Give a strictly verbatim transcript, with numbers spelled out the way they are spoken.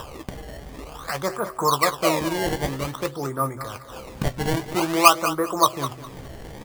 Aquestes corbes tenen línies de tendència polinòmica, que es podem formular també com a funció.